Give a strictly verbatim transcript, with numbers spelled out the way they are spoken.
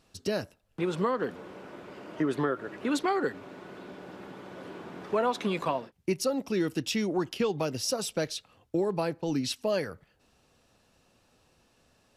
his death. He was murdered. He was murdered. He was murdered. What else can you call it? It's unclear if the two were killed by the suspects or by police fire.